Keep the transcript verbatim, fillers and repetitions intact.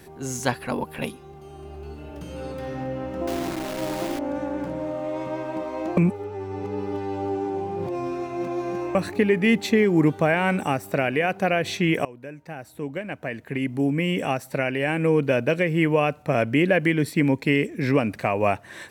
زده کړه وکړئ. مخکې له دې چې اروپایان استرالیا ته راشي او دلته استوګنه پیل کړي، بومي استرالیانو د دغه هیواد په بیلابیلو سیمو کې ژوند کاوه.